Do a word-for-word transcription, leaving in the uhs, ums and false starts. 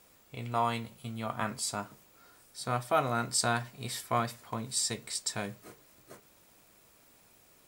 in line in your answer. So our final answer is five point six two.